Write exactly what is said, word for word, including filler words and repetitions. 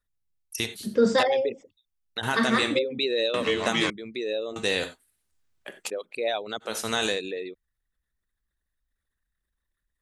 Sí, Tú también vi, sabes, ajá, también ajá, vi un video, también vi un video donde creo que a una persona le, le dio